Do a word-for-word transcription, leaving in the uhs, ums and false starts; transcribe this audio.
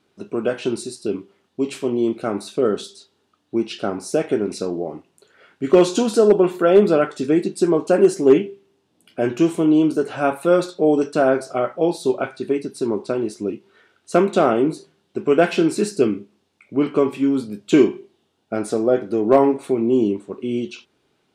the production system, which phoneme comes first, which comes second, and so on. Because two syllable frames are activated simultaneously, and two phonemes that have first order tags are also activated simultaneously, sometimes the production system will confuse the two and select the wrong phoneme for each.